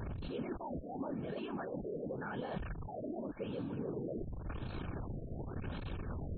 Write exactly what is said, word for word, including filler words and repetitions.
எதிர்பார்க்காமல் நிறைய மழை பெய்வதனால அறிமுகம் செய்ய முடியவில்லை.